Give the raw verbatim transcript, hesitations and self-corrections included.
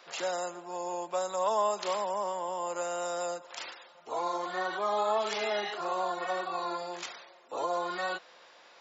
کرب و بلا دارد، با نوای کارم و با